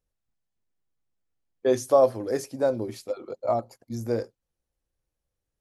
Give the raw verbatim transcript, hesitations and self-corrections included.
Estağfurullah. Eskiden de o işler be. Artık biz de